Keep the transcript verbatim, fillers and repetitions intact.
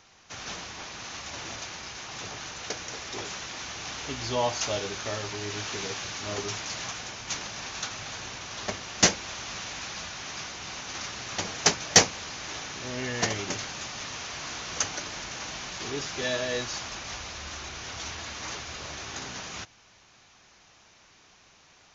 Exhaust side of the carburetor for the motor. Alrighty. So this guy's